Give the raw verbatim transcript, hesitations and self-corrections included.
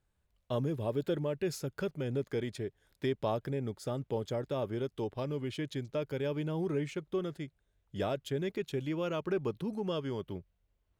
અમે વાવેતર માટે સખત મહેનત કરી છે, તે પાકને નુકસાન પહોંચાડતા અવિરત તોફાનો વિશે ચિંતા કર્યા વિના હું રહી શકતો નથી. યાદ છે ને કે છેલ્લી વાર આપણે બધું ગુમાવ્યું હતું.